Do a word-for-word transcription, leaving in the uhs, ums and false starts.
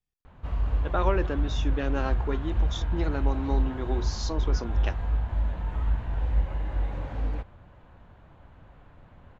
La parole est à Monsieur Bernard Accoyer pour soutenir l'amendement numéro cent soixante-quatre.